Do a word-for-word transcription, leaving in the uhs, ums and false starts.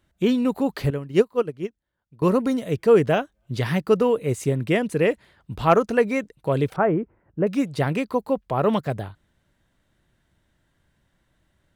ᱤᱧ ᱱᱩᱠᱩ ᱠᱷᱮᱞᱳᱰᱤᱭᱟᱹ ᱠᱚ ᱞᱟᱹᱜᱤᱫ ᱜᱚᱨᱚᱵᱤᱧ ᱟᱹᱭᱠᱟᱹᱣ ᱮᱫᱟ ᱡᱟᱦᱟᱸᱭ ᱠᱚᱫᱚ ᱮᱥᱤᱭᱟᱱ ᱜᱮᱢᱥ ᱨᱮ ᱵᱷᱟᱨᱚᱛ ᱞᱟᱹᱜᱤᱫ ᱠᱳᱣᱟᱞᱤᱯᱷᱟᱭ ᱞᱟᱹᱜᱤᱫ ᱡᱟᱸᱜᱮ ᱠᱚᱠᱚ ᱯᱟᱨᱚᱢ ᱟᱠᱟᱫᱟ ᱾